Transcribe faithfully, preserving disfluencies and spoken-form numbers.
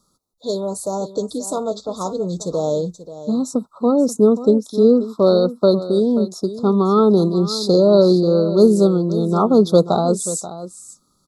Hey, Rosa, thank you so much for having me today. Yes, of course. No, thank you for, for agreeing to come on and, and share your wisdom and your knowledge with us.